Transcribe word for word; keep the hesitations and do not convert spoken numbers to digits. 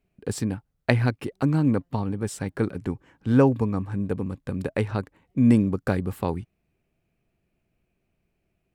ꯑꯁꯤꯅ ꯑꯩꯍꯥꯛꯀꯤ ꯑꯉꯥꯡꯅ ꯄꯥꯝꯂꯤꯕ ꯁꯥꯏꯀꯜ ꯑꯗꯨ ꯂꯧꯕ ꯉꯝꯍꯟꯗꯕ ꯃꯇꯝꯗ ꯑꯩꯍꯥꯛ ꯅꯤꯡꯕ ꯀꯥꯏꯕ ꯐꯥꯎꯋꯤ ꯫